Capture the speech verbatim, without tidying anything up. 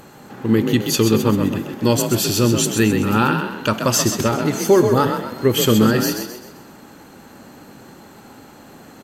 Como equipe de saúde da família. Nós precisamos treinar, capacitar e formar profissionais